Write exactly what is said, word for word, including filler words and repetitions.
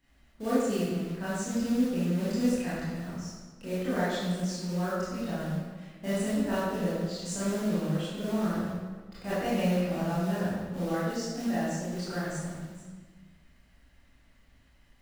Towards evening, Constantine came into his counting house, gave directions as to the work to be done, and sent about the village to summon the orders for the morrow, to cut the hay and plow the meadow, the largest and best of his grasslands.